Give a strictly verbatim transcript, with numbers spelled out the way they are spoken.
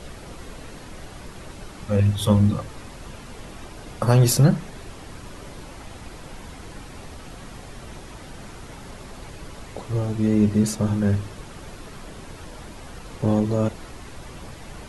Ay, sonunda. Hangisini? Kurabiye yediği sahne. Vallahi